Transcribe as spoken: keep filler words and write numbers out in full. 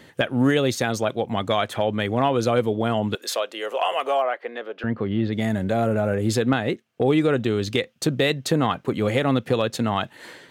that really sounds like what my guy told me when I was overwhelmed at this idea of, oh my God, I can never drink or use again and da da da da. He said, mate, all you got to do is get to bed tonight, put your head on the pillow tonight,